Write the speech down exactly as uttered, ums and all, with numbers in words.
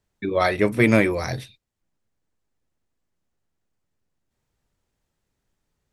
Igual, yo opino igual.